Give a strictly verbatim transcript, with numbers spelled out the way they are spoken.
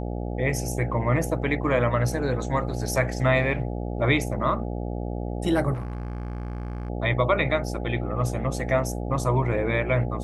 Es este, como en esta película El Amanecer de los Muertos de Zack Snyder. La vista, ¿no? Sí, la conozco. A mi papá le encanta esta película, no se, no se cansa, no se aburre de verla, entonces